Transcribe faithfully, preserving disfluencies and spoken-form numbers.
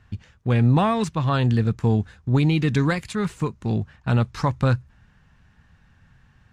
We're miles behind Liverpool. We need a director of football and a proper